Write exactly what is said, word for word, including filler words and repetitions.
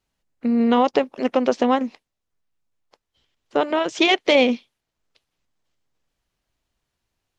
No, te le contaste mal. Son no, siete.